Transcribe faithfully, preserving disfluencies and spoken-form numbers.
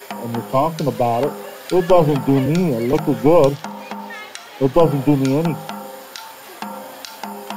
and you're talking about it, it doesn't do me a lick of good. It doesn't do me any